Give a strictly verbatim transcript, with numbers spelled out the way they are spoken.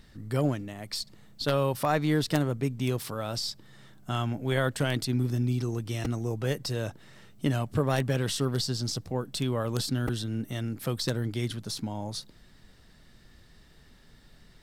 going next. So five years, kind of a big deal for us. Um, we are trying to move the needle again a little bit to, you know, provide better services and support to our listeners and, and folks that are engaged with the smalls.